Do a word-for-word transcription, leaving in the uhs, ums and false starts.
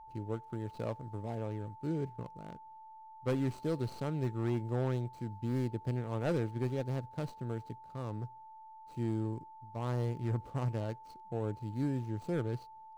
to work for yourself and provide all your own food and all that. But you're still to some degree going to be dependent on others because you have to have customers to come to buy your product or to use your service